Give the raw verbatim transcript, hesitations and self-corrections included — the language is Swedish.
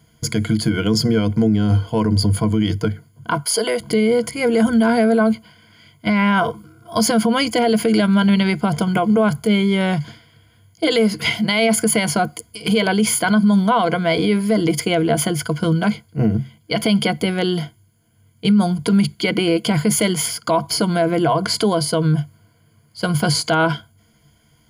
kulturen som gör att många har dem som favoriter. Absolut, det är trevliga hundar överlag. Eh, och sen får man ju inte heller förglömma nu när vi pratar om dem då att det är ju, eller nej jag ska säga så att hela listan att många av dem är ju väldigt trevliga sällskapshundar. Mm. Jag tänker att det är väl i mångt och mycket det är kanske sällskap som överlag står som, som första